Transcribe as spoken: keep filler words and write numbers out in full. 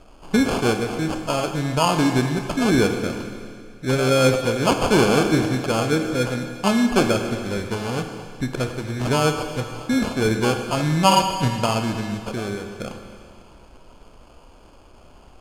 This service are embodied in materialism, whereas the latter is regarded as an unproductive laborer because the results of his labor are not embodied in materialism.